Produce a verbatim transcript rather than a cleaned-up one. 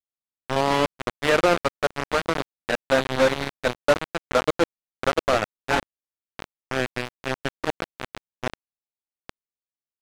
mierda, no está bueno, ya está ahí cantando, cantando, cantando para